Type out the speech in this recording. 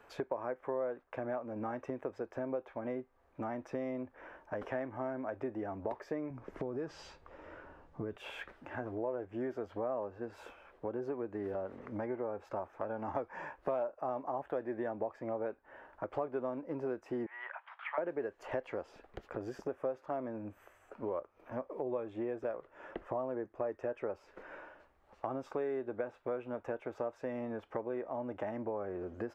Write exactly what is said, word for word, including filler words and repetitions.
Super hyped for it. Came out on the nineteenth of September twenty nineteen. I came home, I did the unboxing for this, which had a lot of views as well. It's just, what is it with the uh, Mega Drive stuff? I don't know. But um, after I did the unboxing of it, I plugged it on into the T V. I tried a bit of Tetris, because this is the first time in, what, all those years that finally we played Tetris. Honestly, the best version of Tetris I've seen is probably on the Game Boy. This